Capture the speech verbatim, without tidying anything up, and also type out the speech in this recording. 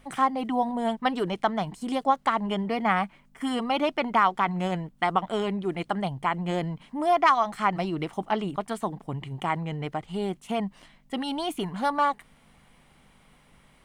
อังคารในดวงเมืองมันอยู่ในตำแหน่งที่เรียกว่าการเงินด้วยนะคือไม่ได้เป็นดาวการเงินแต่บังเอิญอยู่ในตำแหน่งการเงินเมื่อดาวอังคารมาอยู่ในภพอริก็จะส่งผลถึงการเงินในประเทศเช่นจะมีหนี้สินเพิ่มมาก